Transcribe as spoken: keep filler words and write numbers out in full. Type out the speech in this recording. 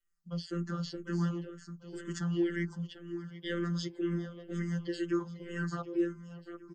Bastante, bastante bueno, se escucha muy rico, y hablando así como comida, qué sé yo, comida rápida,